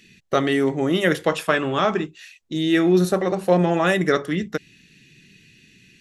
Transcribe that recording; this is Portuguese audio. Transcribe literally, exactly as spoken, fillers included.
Tá meio ruim, aí o Spotify não abre, e eu uso essa plataforma online gratuita